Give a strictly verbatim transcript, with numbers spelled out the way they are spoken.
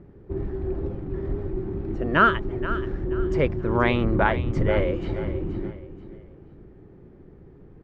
to not, not, not take the rain bite today.